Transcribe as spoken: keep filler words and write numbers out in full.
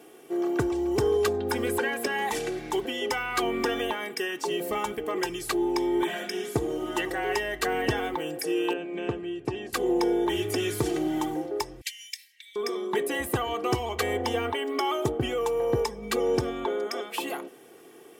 Baby, I'm in my